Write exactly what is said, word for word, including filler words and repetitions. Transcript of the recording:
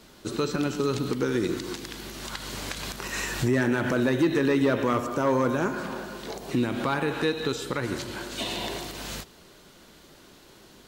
Χριστός αναστόδωσε το παιδί. Δια να απαλλαγείτε, λέγει, από αυτά όλα, να πάρετε το σφράγισμα.